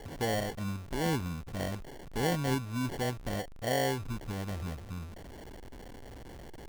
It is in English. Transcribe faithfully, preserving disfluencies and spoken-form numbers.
saw in his blazing pad, Bill made use of that all he could of him.